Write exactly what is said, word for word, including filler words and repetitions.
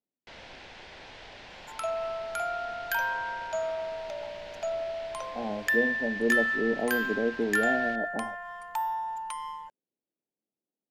اه تلاقي مثلا بيقول لك ايه اول بدايته يا اهل.